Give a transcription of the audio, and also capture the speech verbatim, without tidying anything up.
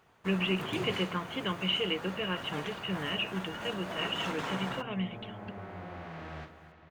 L'objectif était ainsi d'empêcher les opérations d'espionnage ou de sabotage sur le territoire américain.